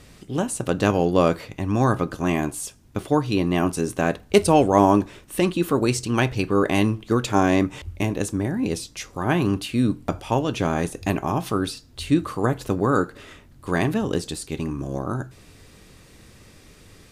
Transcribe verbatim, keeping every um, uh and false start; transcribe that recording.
Less of a double look and more of a glance before he announces that it's all wrong, thank you for wasting my paper and your time. And as Mary is trying to apologize and offers to correct the work, Granville is just getting more